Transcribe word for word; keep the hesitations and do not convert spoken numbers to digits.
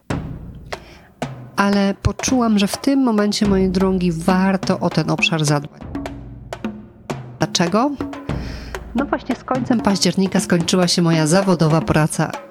Ale poczułam, że w tym momencie, moi drogi, warto o ten obszar zadbać. Dlaczego? No właśnie z końcem października skończyła się moja zawodowa praca